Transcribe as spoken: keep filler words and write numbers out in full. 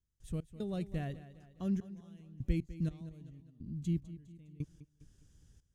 So I feel like that underlying base knowledge, deep understanding